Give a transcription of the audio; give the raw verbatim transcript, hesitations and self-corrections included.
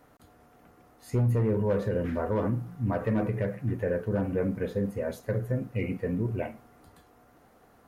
Zientziario unibertsalaren barruan, matematikak literaturan duen presentzia aztertzen egiten du lan.